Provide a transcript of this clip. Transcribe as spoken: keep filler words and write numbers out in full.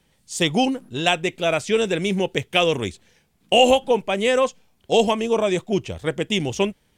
según las declaraciones del mismo Pescado Ruiz. Ojo, compañeros, ojo, amigos radioescuchas, repetimos, son